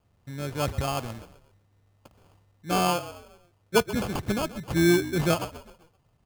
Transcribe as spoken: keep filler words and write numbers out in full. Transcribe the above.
No, that's garden. Now, what this is connected to is a